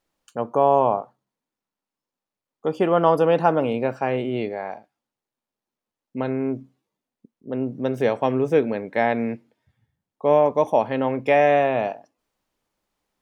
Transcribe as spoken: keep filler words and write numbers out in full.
แล้วก็ ก็คิดว่าน้องจะไม่ทำอย่างงี้กับใครอีกอะ มัน มัน มันเสียความรู้สึกเหมือนกัน ก็ ก็ขอให้น้องแก้